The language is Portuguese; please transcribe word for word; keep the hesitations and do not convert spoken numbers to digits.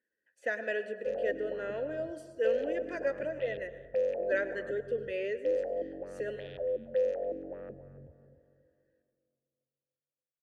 Se a arma era de brinquedo ou não, eu, eu não ia pagar pra ver, né? Grávida de oito meses, se eu não...